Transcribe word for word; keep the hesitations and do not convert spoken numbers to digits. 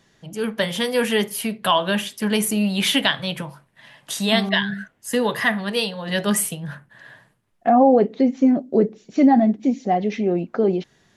就是本身就是去搞个就类似于仪式感那种体验感，嗯，所以我看什么电影我觉得都行。然后我最近我现在能记起来，就是有一个也是。